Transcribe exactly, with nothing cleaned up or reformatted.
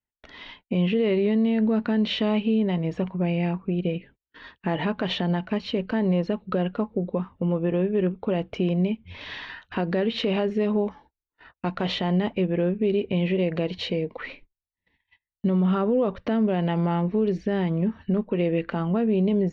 Enjura eriyo negwa kandi shaaha ina neeza kuba yahwireyo. Hariho akashana kakye kandi neeza kugaruka kugwa. Omubiro bibiri bikuratiine hagaruke hazeho akashana ebiro bibiri enjura egaruke egwe. Nimuhaburwa kutambura na manvuuri zanyu n'okureebeka ngu abaine emize